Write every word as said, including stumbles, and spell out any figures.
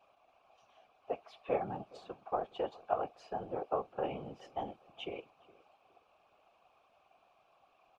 The experiment supported Alexander Albanese and J.